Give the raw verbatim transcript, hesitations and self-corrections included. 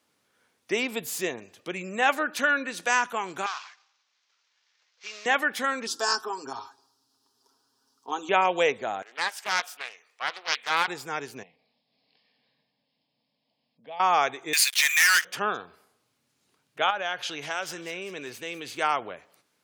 David sinned, but he never turned his back on God. He never turned his back on God. On Yahweh God. And that's God's name. By the way, God is not his name. God is a generic term. God actually has a name, and his name is Yahweh.